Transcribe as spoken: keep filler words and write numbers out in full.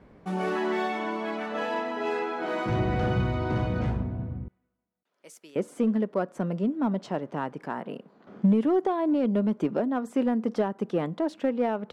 S B S Sinhala පුවත් සමගින් මම චරිතාධිකාරී. නිරෝධායනය නොමැතිව නවසීලන්ත ජාතිකයන්ට ඕස්ට්‍රේලියාවට